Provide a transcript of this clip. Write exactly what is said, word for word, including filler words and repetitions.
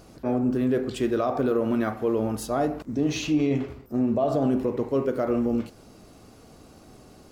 Am avut întâlnire cu cei de la Apele Române acolo on site, dând și în baza unui protocol pe care îl vom